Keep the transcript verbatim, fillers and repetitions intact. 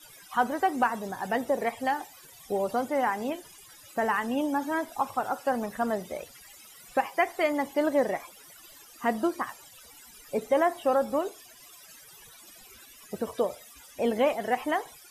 حضرتك بعد ما قبلت الرحله ووصلت للعميل، فالعميل مثلا اتاخر اكتر من خمس دقايق فاحتجت انك تلغي الرحله، هتدوس على الثلاث شرط دول وتختار الغاء الرحله